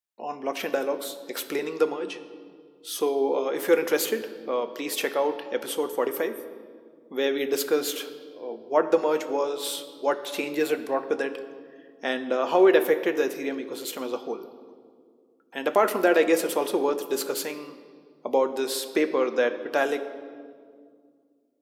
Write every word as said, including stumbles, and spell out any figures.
on Blockchain Dialogues explaining the merge. So uh, if you're interested, uh, please check out episode forty-five, where we discussed uh, what the merge was, what changes it brought with it, and uh, how it affected the Ethereum ecosystem as a whole. And apart from that, I guess it's also worth discussing about this paper that Vitalik